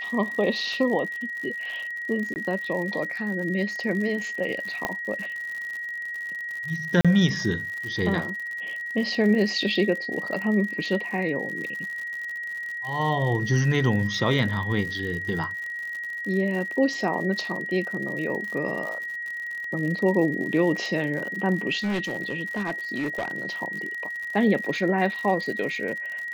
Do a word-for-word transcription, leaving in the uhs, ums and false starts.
唱会是我自己自己在中国看的 Mister Miss 的演唱会。Mister Miss 是谁的？嗯，Mister Miss 就是一个组合，他们不是太有名。哦，就是那种小演唱会之类的，对吧？也不小，那场地可能有个能坐个五六千人，但不是那种就是大体育馆的场地吧。但也不是 live house，就是